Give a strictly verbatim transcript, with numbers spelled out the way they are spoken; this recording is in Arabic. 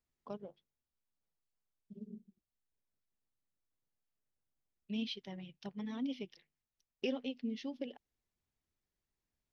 قرر. ماشي تمام. طب ما انا عندي فكرة، ايه رأيك نشوف